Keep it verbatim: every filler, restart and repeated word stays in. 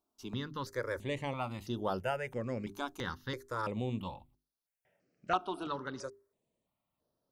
cimientos que reflejan la desigualdad económica que afecta al mundo. Datos de la Organización